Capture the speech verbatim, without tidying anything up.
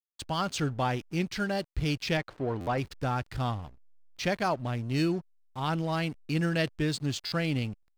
sponsored by Internet Paycheck For Life dot com. Check out my new online internet business training